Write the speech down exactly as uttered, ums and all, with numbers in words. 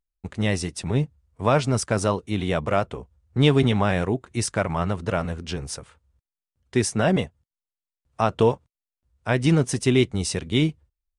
князя тьмы, важно сказал Илья брату, не вынимая рук из карманов драных джинсов. Ты с нами? А то. Одиннадцатилетний Сергей,